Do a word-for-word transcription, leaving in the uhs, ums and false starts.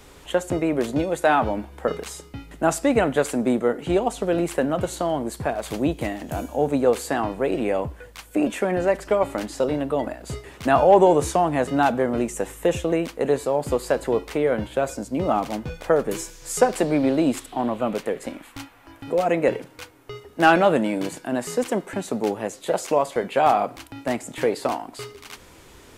Justin Bieber's newest album, Purpose. Now speaking of Justin Bieber, he also released another song this past weekend on O V O Sound Radio featuring his ex-girlfriend, Selena Gomez. Now although the song has not been released officially, it is also set to appear on Justin's new album, Purpose, set to be released on November thirteenth. Go out and get it. Now in other news, an assistant principal has just lost her job thanks to Trey Songz.